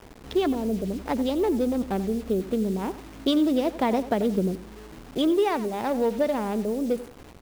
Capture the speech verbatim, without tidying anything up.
முக்கியமான தினம். அது என்ன தினம் அப்படின்னு கேட்டிங்கன்னா, இந்திய கடற்படை தினம். இந்தியாவில் ஒவ்வொரு ஆண்டும் டிஸ்